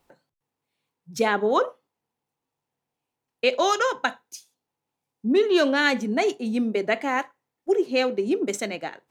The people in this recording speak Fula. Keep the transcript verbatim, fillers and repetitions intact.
Jabawol e oɗo ɓatti million ŋaji nayyi e yimɓe Dakar ɓuri hewde yimɓe Sénégal.